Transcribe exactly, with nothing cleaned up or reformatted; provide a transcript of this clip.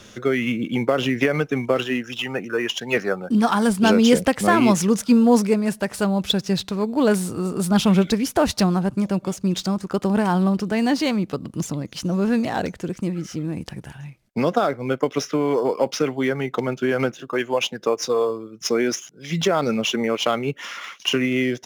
I im bardziej wiemy, tym bardziej widzimy, ile jeszcze nie wiemy. No ale z nami rzeczy. jest tak no samo, i... z ludzkim mózgiem jest tak samo przecież, czy w ogóle z, z naszą rzeczywistością, nawet nie tą kosmiczną, tylko tą realną tutaj na Ziemi. Podobno są jakieś nowe wymiary, których nie widzimy i tak dalej. No tak, no my po prostu obserwujemy i komentujemy tylko i wyłącznie to, co, co jest widziane naszymi oczami, czyli